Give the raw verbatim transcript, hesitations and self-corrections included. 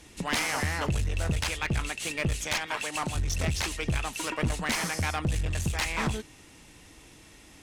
The way they let it get like I'm the king of the town. The way my money stacks stupid, got them flipping around. I got them digging the sound.